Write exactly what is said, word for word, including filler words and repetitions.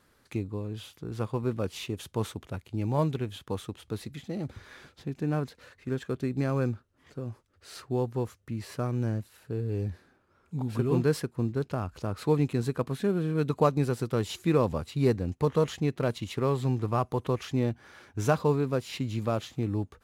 zachowywać się w sposób taki niemądry, w sposób specyficzny. Nie wiem, sobie tutaj nawet chwileczkę tutaj miałem to słowo wpisane w Google. Sekundę, sekundę, tak, tak. Słownik języka polskiego, żeby dokładnie zacytować. Świrować. Jeden. Potocznie tracić rozum. Dwa. Potocznie zachowywać się dziwacznie lub